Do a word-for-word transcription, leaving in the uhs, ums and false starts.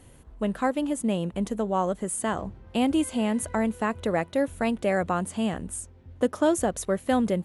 when carving his name into the wall of his cell. Andy's hands are in fact director Frank Darabont's hands. The close-ups were filmed in